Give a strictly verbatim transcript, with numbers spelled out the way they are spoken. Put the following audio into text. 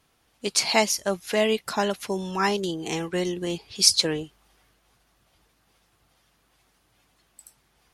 It has a very colourful mining and railway history.